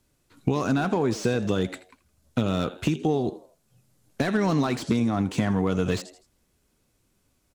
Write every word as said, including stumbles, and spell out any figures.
Well, and I've always said, like, uh, people, everyone likes being on camera, whether they